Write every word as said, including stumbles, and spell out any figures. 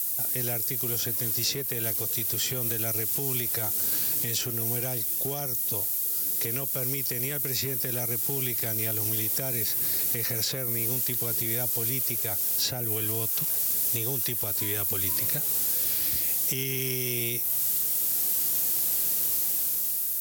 El artículo setenta y siete de la Constitución de la República, en su numeral cuarto, que no permite ni al presidente de la República ni a los militares ejercer ningún tipo de actividad política, salvo el voto, ningún tipo de actividad política. Y